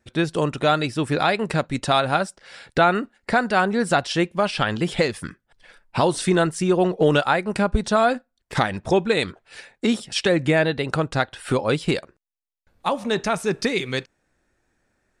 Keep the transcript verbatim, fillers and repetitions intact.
und gar nicht so viel Eigenkapital hast, dann kann Daniel Sadczyk wahrscheinlich helfen. Hausfinanzierung ohne Eigenkapital? Kein Problem. Ich stelle gerne den Kontakt für euch her. Auf eine Tasse Tee mit